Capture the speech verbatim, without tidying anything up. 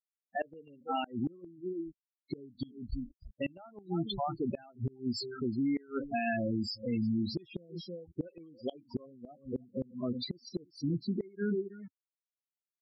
Evan and I really, really go deep and not only talk about his career as a musician, what it was like growing up in an artistic incubator,